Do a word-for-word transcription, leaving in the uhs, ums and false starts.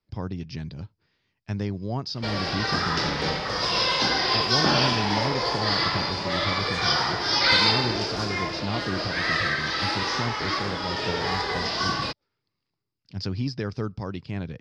party agenda, and they want someone to do something about it. At one time, they might have thought that that was the Republican Party, but now they've decided that it's not the Republican Party, and so Trump is sort of like the last best. And so he's their third-party candidate.